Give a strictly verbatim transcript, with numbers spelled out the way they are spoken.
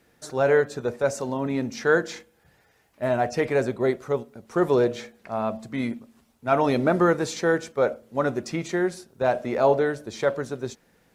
Letter to the Thessalonian church, and I take it as a great priv- privilege uh, to be not only a member of this church, but one of the teachers that the elders, the shepherds of this